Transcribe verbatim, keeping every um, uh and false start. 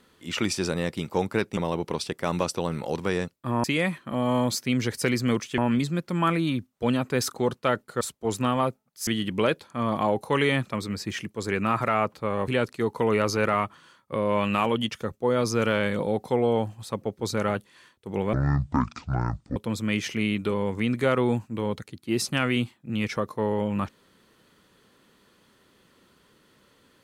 Išli ste za nejakým konkrétnym, alebo proste kam vás to len odveje? Sie, s tým, že chceli sme určite... My sme to mali poňaté skôr tak spoznávať, vidieť Bled a okolie. Tam sme si išli pozrieť na hrad, hliadky okolo jazera, na lodičkách po jazere, okolo sa popozerať. To bolo veľmi pekné. Potom sme išli do Vindgaru, do takej tiesňavy, niečo ako na...